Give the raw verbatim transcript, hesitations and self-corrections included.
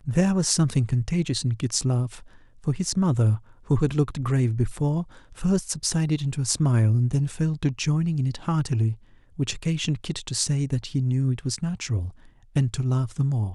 There was something contagious in Kit's laugh, for his mother, who had looked grave before, first subsided into a smile and then fell to joining in it heartily, which occasioned Kit to say that he knew it was natural, and to laugh the more.